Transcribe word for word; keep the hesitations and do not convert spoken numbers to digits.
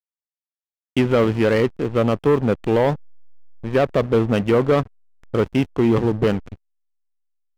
І за взірець, за натурне тло взята безнадьога російської глибинки.